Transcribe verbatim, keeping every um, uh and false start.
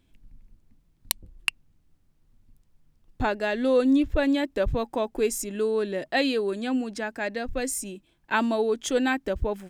Pagalonyi ƒe nye teƒe kɔkɔe si lowo le eye wònye modzakaɖeƒe si amewo tsona teƒe